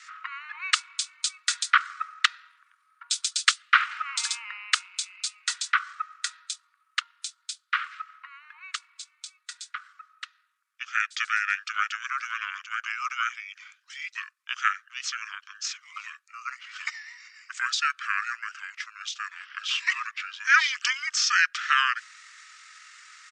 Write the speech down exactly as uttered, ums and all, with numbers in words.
Debating, do I do it or do I not? Do I go or do I hold? Hold it. Okay, we'll see what happens. Okay, you're gonna hold it. If I see a patty on my couch when I stand up, I swear to Jesus. Ew, don't say patty.